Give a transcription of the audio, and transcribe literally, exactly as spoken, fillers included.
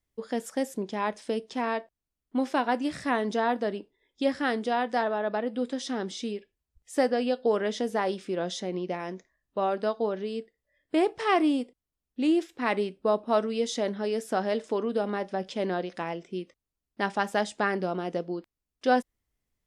او خسخس میکرد فکر کرد ما فقط یه خنجر داریم، یه خنجر در برابر دوتا شمشیر. صدای قررش ضعیفی را شنیدند. واردا قرید بپرید. لیف پرید، با پا روی شنهای ساحل فرود آمد و کناری غلتید. نفسش بند آمده بود. جا